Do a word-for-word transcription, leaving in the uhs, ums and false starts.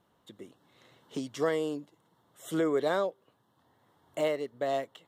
to be. He drained fluid out, added back